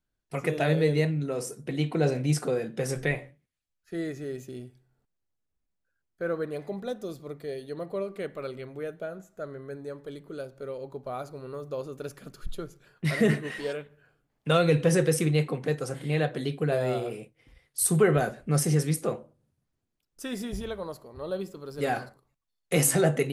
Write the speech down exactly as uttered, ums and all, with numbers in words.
Porque también Sí, vendían las películas en disco del P S P. sí, sí, sí. Pero venían completos, porque yo me acuerdo que para el Game Boy Advance también vendían películas, pero ocupabas como unos dos o tres cartuchos para que cupieran. No, en el P S P sí venía completo. O sea, tenía la película Ya. de Superbad. No sé si has visto. Sí, sí, sí la conozco. No la he visto, pero sí la Ya. conozco. Esa la tenía.